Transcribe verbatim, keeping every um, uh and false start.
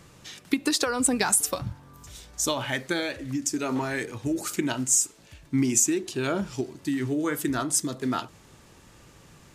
Bitte stell unseren Gast vor. So, heute wird es wieder mal hochfinanzmäßig, ja, die hohe Finanzmathematik.